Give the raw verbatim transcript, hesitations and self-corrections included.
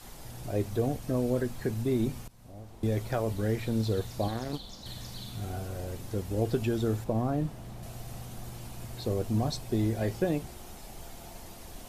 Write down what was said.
I don't know what it could be. All the uh, calibrations are fine. Uh, the voltages are fine. So it must be, I think,